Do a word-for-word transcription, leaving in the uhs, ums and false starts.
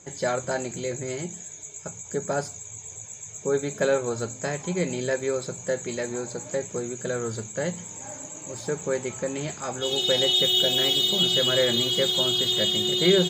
चार तार निकले हुए हैं। आपके पास कोई भी कलर हो सकता है, ठीक है, नीला भी हो सकता है, पीला भी हो सकता है, कोई भी कलर हो सकता है, उससे कोई दिक्कत नहीं है। आप लोगों को पहले चेक करना है कि कौन से हमारे रनिंग के, कौन से स्टार्टिंग के, ठीक है।